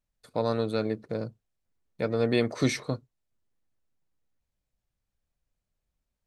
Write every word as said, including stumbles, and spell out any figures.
falan özellikle. Ya da ne bileyim kuşku.